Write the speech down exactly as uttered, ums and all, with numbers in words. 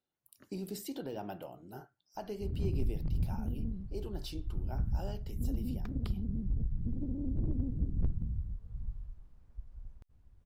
Il vestito della Madonna ha delle pieghe verticali ed una cintura all'altezza dei fianchi.